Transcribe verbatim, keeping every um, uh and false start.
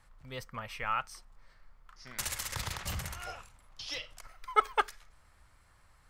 missed my shots. Hmm. Shit!